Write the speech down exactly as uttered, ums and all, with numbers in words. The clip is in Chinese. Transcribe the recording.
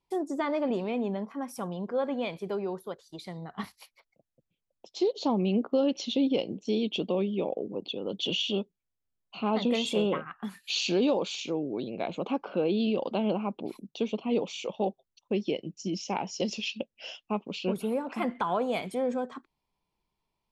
甚至在那个里面，你能看到小明哥的演技都有所提升呢。其实小明哥其实演技一直都有，我觉得只是他就看跟谁是搭。时有时无，应该说他可以有，但是他不，就是他有时候会演技下线，就是他不是我觉得要他看导演，就是说他